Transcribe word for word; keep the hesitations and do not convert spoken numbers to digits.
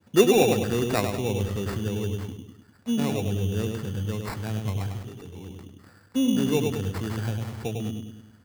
如果我们可以找出我们核心的问题，那我们有没有可能用其他的方法解决这个问题？嗯，如果我们可能其实还很封闭，